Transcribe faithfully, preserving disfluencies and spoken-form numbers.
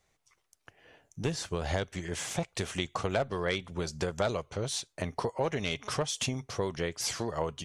This will help you effectively collaborate with developers and coordinate cross-team projects throughout